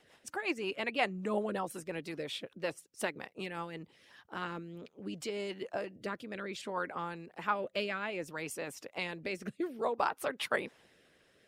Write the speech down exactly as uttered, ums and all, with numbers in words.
It's crazy. And again, no one else is going to do this sh- this segment, you know. And um, we did a documentary short on how A I is racist and basically robots are trained.